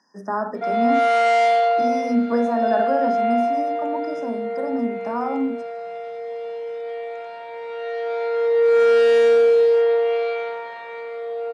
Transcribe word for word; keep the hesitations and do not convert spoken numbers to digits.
estaba pequeña. Y pues a lo largo de los años sí como que se ha incrementado mucho.